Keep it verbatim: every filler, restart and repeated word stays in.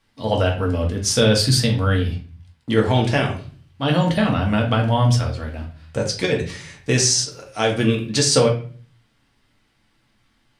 all that remote. It's uh, Sault Ste. Marie. Your hometown. My hometown. I'm at my mom's house right now. That's good. This, I've been, just so